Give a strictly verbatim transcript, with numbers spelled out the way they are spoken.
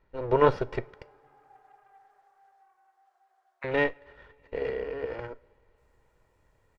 Bu nasıl tip? Ne? Ee,